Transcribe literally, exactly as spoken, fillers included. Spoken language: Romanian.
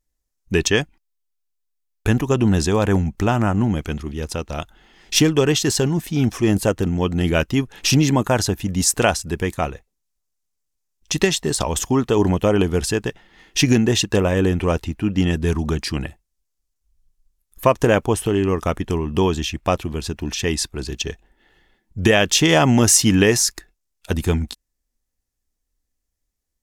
De ce? Pentru că Dumnezeu are un plan anume pentru viața ta și El dorește să nu fii influențat în mod negativ și nici măcar să fii distras de pe cale. Citește sau ascultă următoarele versete și gândește-te la ele într-o atitudine de rugăciune. Faptele Apostolilor, capitolul douăzeci și patru, versetul șaisprezece. De aceea mă silesc, adică îmi